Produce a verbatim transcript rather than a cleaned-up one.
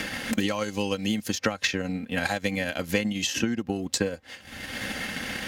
the oval and the infrastructure, and you know having a, a venue suitable to